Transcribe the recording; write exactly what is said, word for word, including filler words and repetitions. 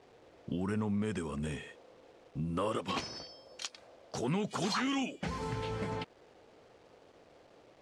俺の目ではねえ。ならばこの小十郎